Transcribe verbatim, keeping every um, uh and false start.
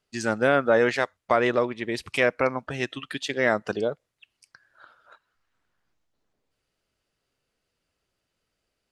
desandando, aí eu já parei logo de vez porque era pra não perder tudo que eu tinha ganhado, tá ligado?